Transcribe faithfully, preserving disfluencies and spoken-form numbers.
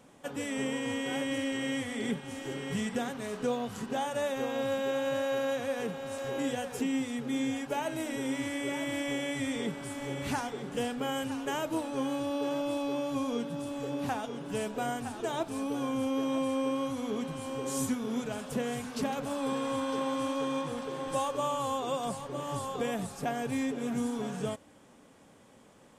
دیدن دختر یتیمی ولی حق من نبود، حق من نبود، صورت کبود بابا بهترین روزا